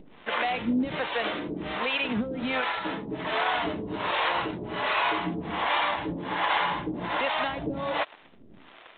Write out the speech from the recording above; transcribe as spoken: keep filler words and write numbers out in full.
The Magnificent leading her Utes. This night, though,